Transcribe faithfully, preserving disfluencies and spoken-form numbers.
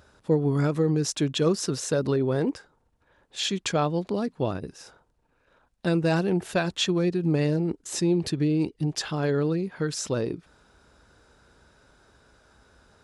For wherever Mister Joseph Sedley went, she traveled likewise, and that infatuated man seemed to be entirely her slave.